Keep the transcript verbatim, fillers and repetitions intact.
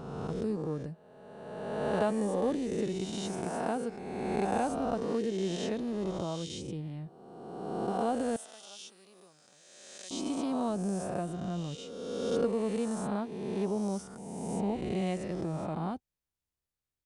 года. Данный сбор юридических сказок прекрасно подходит для вечернего ритуала чтения. Укладывая спать вашего ребенка, прочтите ему одну из сказок на ночь, чтобы во время сна его мозг смог принять эту информацию